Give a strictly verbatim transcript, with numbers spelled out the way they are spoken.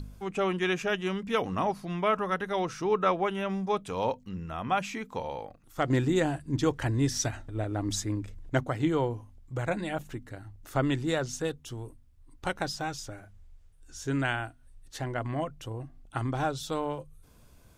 cha uinjilishaji mpya unaofumbatwa katika ushuhuda wenye mvuto na mashiko. Familia ndio kanisa la, la msingi, na kwa hiyo barani Afrika familia zetu mpaka sasa zina changamoto ambazo